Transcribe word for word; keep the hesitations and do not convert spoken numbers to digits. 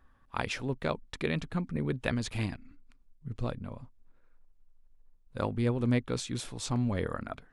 "I shall look out to get into company with them as can," replied Noah. "They'll be able to make us useful some way or another."